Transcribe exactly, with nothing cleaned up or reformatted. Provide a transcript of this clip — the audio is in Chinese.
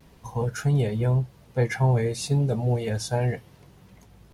和春野樱被称为新的木叶三忍。